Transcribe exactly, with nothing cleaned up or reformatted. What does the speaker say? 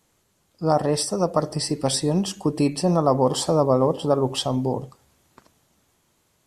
La resta de participacions cotitzen a la Borsa de Valors de Luxemburg.